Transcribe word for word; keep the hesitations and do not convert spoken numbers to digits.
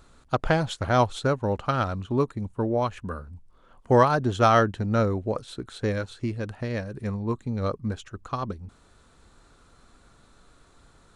I passed the house several times looking for Washburn, for I desired to know what success he had had in looking up Mister Cobbing.